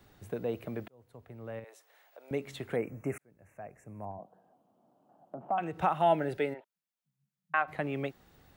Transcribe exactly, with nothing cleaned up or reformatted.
that they can be built up in layers and mixed to create different effects and marks. And finally, Pat Harmon has been, how can you mix